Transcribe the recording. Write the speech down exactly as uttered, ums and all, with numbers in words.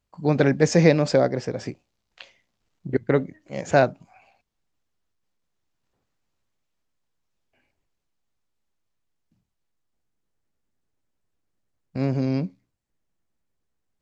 Contra el P S G no se va a crecer así. Yo creo que, o sea, ujú.